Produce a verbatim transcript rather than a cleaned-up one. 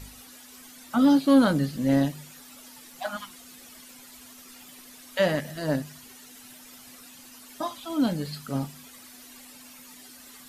ああ、そうなんですね。あの、ええ、ええ。あ、そうなんですか。